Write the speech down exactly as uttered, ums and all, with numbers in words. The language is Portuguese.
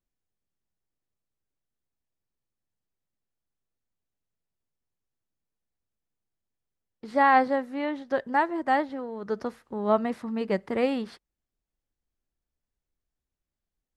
Já, já vi os dois. Na verdade, o doutor, o Homem-Formiga três